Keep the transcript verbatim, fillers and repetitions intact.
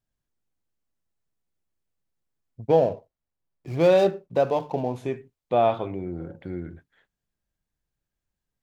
Bon, je vais d'abord commencer par le, de,